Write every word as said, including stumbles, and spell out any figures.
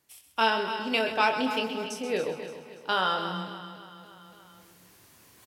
Um, you know, it got me thinking too. Um